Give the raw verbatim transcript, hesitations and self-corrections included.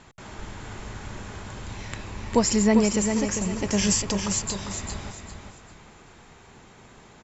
После занятия сексом это жестокость.